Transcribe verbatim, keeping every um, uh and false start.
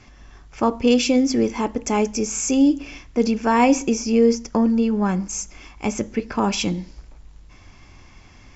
For patients with hepatitis C, the device is used only once, as a precaution.